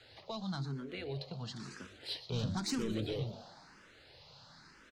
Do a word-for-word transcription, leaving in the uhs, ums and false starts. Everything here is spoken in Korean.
하고 나섰는데 어떻게 보십니까? 예, 박시영 부대표.